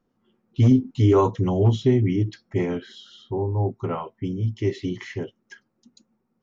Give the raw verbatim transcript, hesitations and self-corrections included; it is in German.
Die Diagnose wird per Sonographie gesichert.